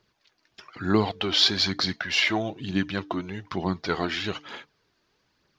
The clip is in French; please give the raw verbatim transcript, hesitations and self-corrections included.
Lors de ses exécutions, il est bien connu pour interagir